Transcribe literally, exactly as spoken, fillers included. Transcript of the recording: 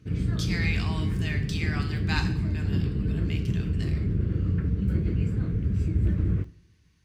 carry all of their gear on their back. We're gonna we're gonna make it over there.